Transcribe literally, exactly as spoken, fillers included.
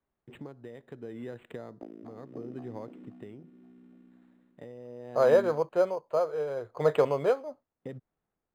última década aí, acho que é a maior banda de rock que tem. É... Ah, é? Eu vou até anotar. É... Como é que é o nome mesmo? É